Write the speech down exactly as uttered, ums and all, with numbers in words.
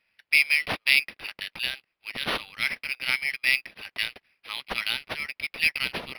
payments bank खात्यांतल्यान म्हज्या सौराष्ट्र ग्रामीण बँक खात्यांत हांव चडांत चड कितले ट्रान्स्फर